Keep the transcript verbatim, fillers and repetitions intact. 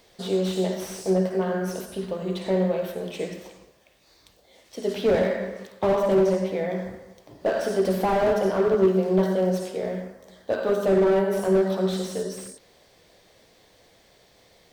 Jewishness and the commands of people who turn away from the truth. To the pure, all things are pure, but to the defiled and unbelieving nothing is pure, but both their minds and their consciences